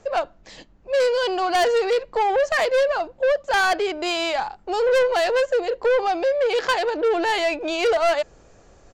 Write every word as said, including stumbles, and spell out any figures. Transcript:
แบบมีเงินดูแลชีวิตกูผู้ชายที่แบบพูดจาดีๆอ่ะมึงรู้ไหมว่าชีวิตกูมันไม่มีใครมาดูแลอย่างนี้เลย